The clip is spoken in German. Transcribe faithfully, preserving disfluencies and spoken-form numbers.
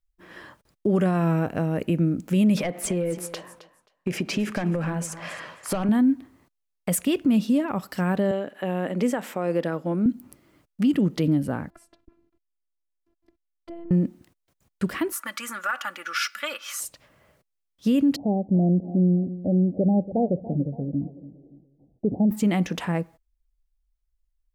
oder äh, eben wenig erzählst, wie viel Tiefgang du hast, sondern es geht mir hier auch gerade äh, in dieser Folge darum, wie du Dinge sagst. Denn du kannst mit diesen Wörtern, die du sprichst, jeden Tag Menschen in genau zwei Richtungen bewegen. Du kannst ihnen ein total